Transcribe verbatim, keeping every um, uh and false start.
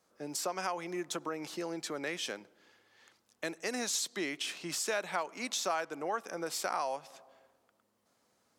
and somehow he needed to bring healing to a nation. And in his speech, he said how each side, the north and the south,